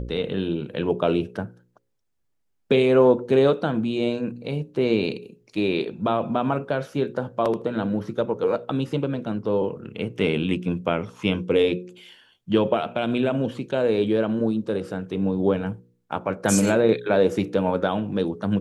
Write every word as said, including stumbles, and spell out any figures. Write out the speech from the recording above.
este, el, el vocalista. Pero creo también este, que va, va a marcar ciertas pautas en la música, porque a a mí siempre me encantó este, Linkin Park, siempre, yo, para, para mí la música de ellos era muy interesante y muy buena, aparte también la Sí. de, la de System of a Down, me gusta